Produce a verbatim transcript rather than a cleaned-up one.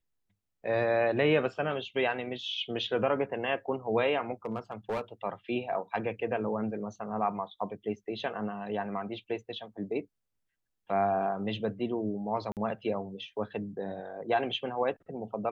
آه ليا، بس انا مش ب- يعني مش مش لدرجه ان هي تكون هوايه. ممكن مثلا في وقت ترفيه او حاجه كده، لو انزل مثلا العب مع اصحابي بلاي ستيشن. انا يعني ما عنديش بلاي ستيشن في البيت، فمش بديله معظم وقتي، او مش واخد آه، يعني مش من هواياتي المفضله